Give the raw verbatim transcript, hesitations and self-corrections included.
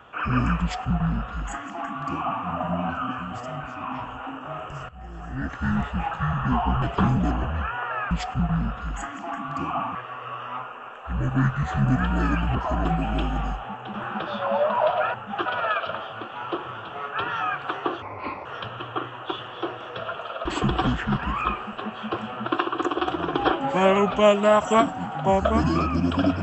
Baru pada kok, apa?